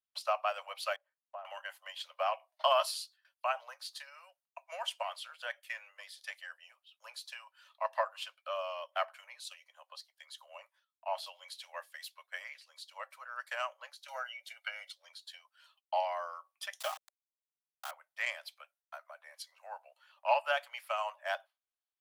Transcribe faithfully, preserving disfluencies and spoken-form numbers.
stop by the website, find more information about us, find links to more sponsors that can basically take care of you, links to our partnership uh, opportunities so you can help us keep things going. Also links to our Facebook page, links to our Twitter account, links to our YouTube page, links to our TikTok. I would dance, but my dancing is horrible. All of that can be found at